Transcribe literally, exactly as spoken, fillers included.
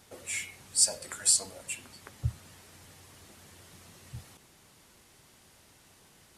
which set the crystal motions.